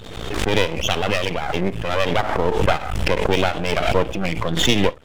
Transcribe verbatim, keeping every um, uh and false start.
differenza, la delega, esiste una delega apposta che è quella nei rapporti con il Consiglio